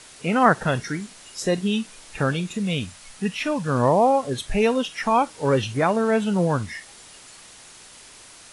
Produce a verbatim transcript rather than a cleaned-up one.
"In our country," said he, turning to me, "the children are all as pale as chalk or as yaller as an orange."